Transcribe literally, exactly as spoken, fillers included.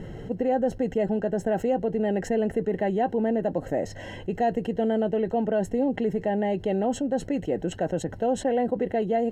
τριάντα σπίτια έχουν καταστραφεί από την ανεξέλεγκτη πυρκαγιά που μένεται από χθες. Οι κάτοικοι των ανατολικών προαστίων κλήθηκαν να εκενώσουν τα σπίτια τους, καθώς εκτός ελέγχου πυρκαγιά